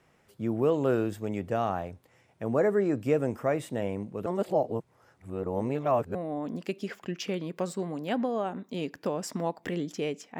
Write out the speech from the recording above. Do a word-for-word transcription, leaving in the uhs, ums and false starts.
You will lose when you die. And whatever you give in Christ's name, никаких включений по Zoom не было, и кто смог прилететь,